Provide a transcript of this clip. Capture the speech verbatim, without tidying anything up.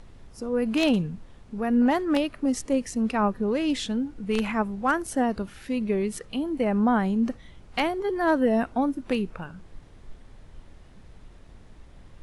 So again, when men make mistakes in calculation, they have one set of figures in their mind and another on the paper.